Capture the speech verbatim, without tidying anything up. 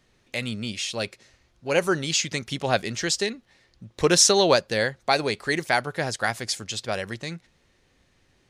any niche. Like whatever niche you think people have interest in, put a silhouette there. By the way, Creative Fabrica has graphics for just about everything.